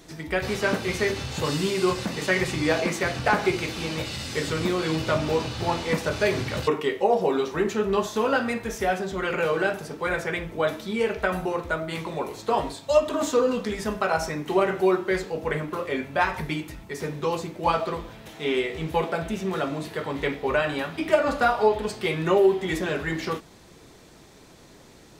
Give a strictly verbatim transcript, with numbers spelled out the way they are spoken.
Identificar quizás ese sonido, esa agresividad, ese ataque que tiene el sonido de un tambor con esta técnica. Porque ojo, los rimshots no solamente se hacen sobre el redoblante, se pueden hacer en cualquier tambor también, como los toms. Otros solo lo utilizan para acentuar golpes, o por ejemplo el backbeat, ese dos y cuatro, eh, importantísimo en la música contemporánea. Y claro está, otros que no utilizan el rimshot.